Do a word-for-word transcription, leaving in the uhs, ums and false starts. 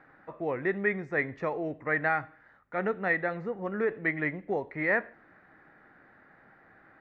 của Liên minh dành cho Ukraine. Các nước này đang giúp huấn luyện binh lính của Kiev